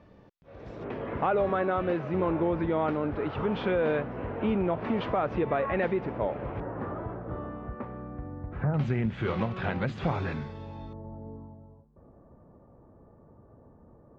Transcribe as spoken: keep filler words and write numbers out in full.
Hallo, mein Name ist Simon Gosejohann und ich wünsche Ihnen noch viel Spaß hier bei N R W T V. Fernsehen für Nordrhein-Westfalen.